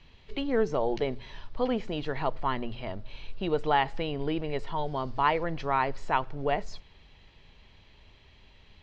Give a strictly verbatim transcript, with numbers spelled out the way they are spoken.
fifty years old, and police need your help finding him. He was last seen leaving his home on Byron Drive Southwest